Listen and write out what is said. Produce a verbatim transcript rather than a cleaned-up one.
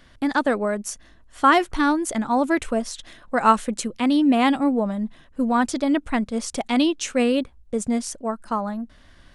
In other words, five pounds and Oliver Twist were offered to any man or woman who wanted an apprentice to any trade, business, or calling.